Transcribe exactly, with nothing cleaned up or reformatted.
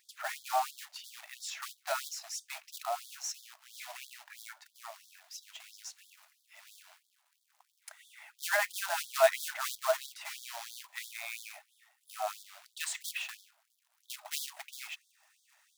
让有机有 instructors speak the audience you you you you you use Jesus you you regular you are you are into your you your description your communication